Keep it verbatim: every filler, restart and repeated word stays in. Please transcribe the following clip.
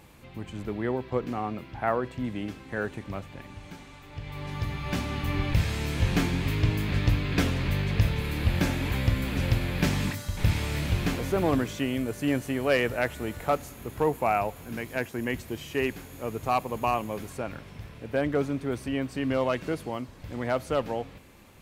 which is the wheel we're putting on the Power T V Heretic Mustang. A similar machine, the C N C lathe, actually cuts the profile and make, actually makes the shape of the top of the bottom of the center. It then goes into a C N C mill like this one, and we have several,